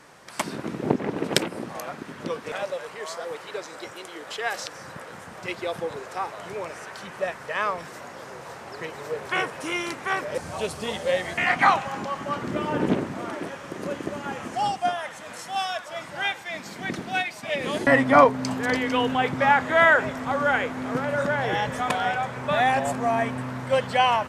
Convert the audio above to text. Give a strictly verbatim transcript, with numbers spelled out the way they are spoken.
Uh, go eye level here so that way he doesn't get into your chest and take you up over the top. You want to keep that down. fifteen, fifteen. Just deep, baby. Here go. Fullbacks and slots and griffins, switch places. Ready, go. There you go, Mike Backer. All right, all right, all right. That's right. Right That's right. Good job.